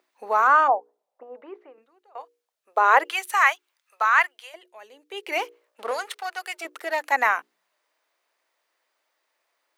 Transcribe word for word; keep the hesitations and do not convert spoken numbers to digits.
Wow, PV Sindhu ᱫᱚ ᱵᱟᱨ ᱜᱮᱥᱟᱭ ᱵᱟᱨ ᱜᱮᱞ ᱚᱞᱤᱢᱯᱤᱠ ᱨᱮ ᱵᱨᱳᱧᱡ ᱯᱚᱫᱚᱠᱮ ᱡᱤᱛᱠᱟᱹᱨ ᱟᱠᱟᱱᱟ ᱾